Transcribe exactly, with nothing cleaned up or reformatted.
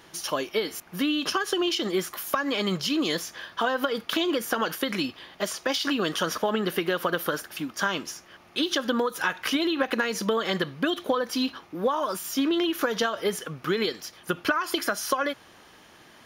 this toy is. The transformation is fun and ingenious, however it can get somewhat fiddly, especially when transforming the figure for the first few times. Each of the modes are clearly recognizable and the build quality, while seemingly fragile, is brilliant. The plastics are solid